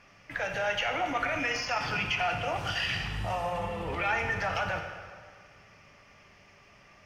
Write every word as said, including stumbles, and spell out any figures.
გადააჭარო, მაგრამ ეს სახლი ჩადო. რაიმე დაყადა